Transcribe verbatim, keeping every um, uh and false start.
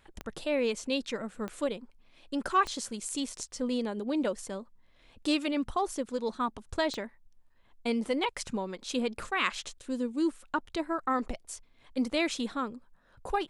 the precarious nature of her footing, incautiously ceased to lean on the window-sill, gave an impulsive little hop of pleasure, and the next moment she had crashed through the roof up to her armpits, and there she hung, quite